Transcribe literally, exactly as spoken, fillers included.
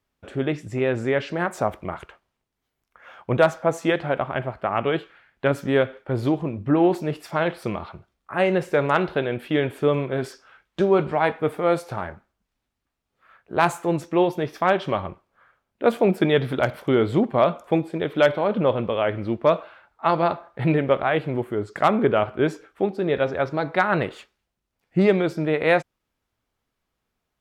natürlich sehr, sehr schmerzhaft macht. Und das passiert halt auch einfach dadurch, dass wir versuchen, bloß nichts falsch zu machen. Eines der Mantren in vielen Firmen ist, do it right the first time. Lasst uns bloß nichts falsch machen. Das funktionierte vielleicht früher super, funktioniert vielleicht heute noch in Bereichen super, aber in den Bereichen, wofür Scrum gedacht ist, funktioniert das erstmal gar nicht. Hier müssen wir erst